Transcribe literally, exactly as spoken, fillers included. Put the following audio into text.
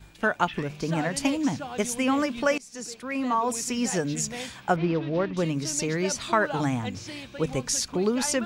for uplifting entertainment. It's the only place to stream all seasons of the award-winning series Heartland with exclusive